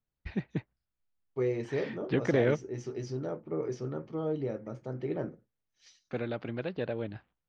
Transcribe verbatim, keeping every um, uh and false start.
Puede ser, ¿no? Yo O sea, creo, es, es, es una, pro- es una probabilidad bastante grande. pero la primera ya era buena.